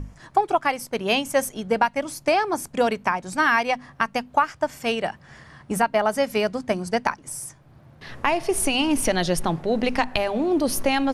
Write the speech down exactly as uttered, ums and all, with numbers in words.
Vão trocar experiências e debater os temas prioritários na área até quarta-feira. Isabela Azevedo tem os detalhes. A eficiência na gestão pública é um dos temas